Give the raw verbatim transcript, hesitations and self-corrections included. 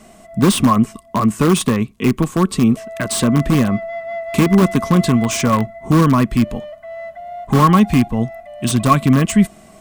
This month, on Thursday, April fourteenth at seven p.m., Cable with the Clinton will show Who Are My People? Who Are My People is a documentary